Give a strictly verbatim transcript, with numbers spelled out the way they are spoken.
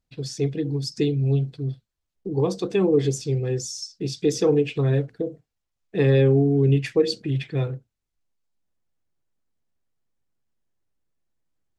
que eu sempre gostei muito, gosto até hoje, assim, mas especialmente na época, é o Need for Speed, cara.